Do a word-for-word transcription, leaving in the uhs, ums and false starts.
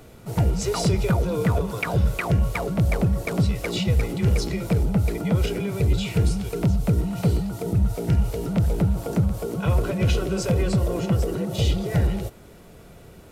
Здесь всякие дома. Зачем идет с криком? Неужели вы не чувствуете? А вам, конечно, до зарезу нужно знать, чья.